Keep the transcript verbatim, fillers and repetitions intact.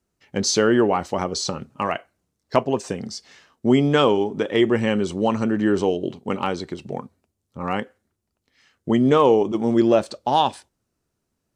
and Sarah, your wife, will have a son. All right, a couple of things. We know that Abraham is one hundred years old when Isaac is born. All right. We know that when we left off